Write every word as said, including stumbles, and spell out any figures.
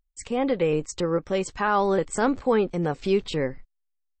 candidates to replace Powell at some point in the future.